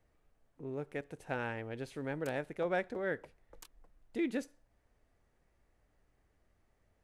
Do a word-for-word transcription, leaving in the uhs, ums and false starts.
Look at the time. I just remembered I have to go back to work. Dude, just...